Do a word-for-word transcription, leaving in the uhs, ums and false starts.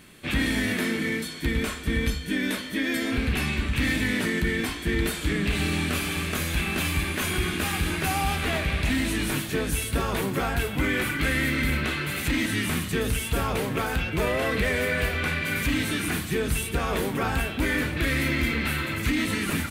Just alright with me. Jesus is just alright, oh yeah. Jesus is just alright with me.